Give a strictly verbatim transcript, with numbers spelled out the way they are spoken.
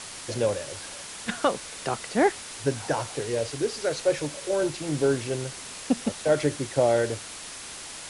is known as. Oh, Doctor? The Doctor, yeah. So this is our special quarantine version of Star Trek Picard.